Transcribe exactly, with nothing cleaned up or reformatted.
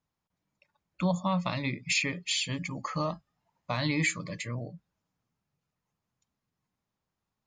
多花繁缕是石竹科繁缕属的植物。